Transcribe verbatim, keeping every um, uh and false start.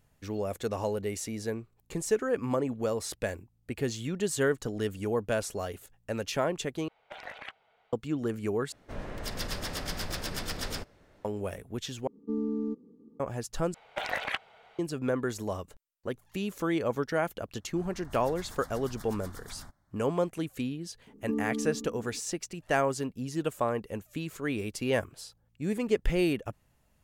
After the holiday season, consider it money well spent because you deserve to live your best life, and the Chime checking help you live yours a long way, which is why it has tons of members love, like fee-free overdraft up to two hundred dollars for eligible members, no monthly fees, and access to over sixty thousand easy-to-find and fee-free A T Ms. You even get paid a